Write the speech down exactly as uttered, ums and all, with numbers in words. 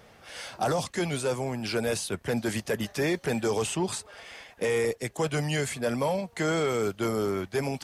Alors que nous avons une jeunesse pleine de vitalité, pleine de ressources, et, et quoi de mieux finalement que de démontrer